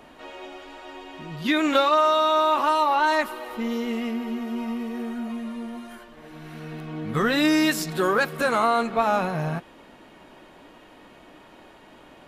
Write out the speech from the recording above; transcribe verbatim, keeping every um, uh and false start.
You know how I feel. Breeze drifting on by.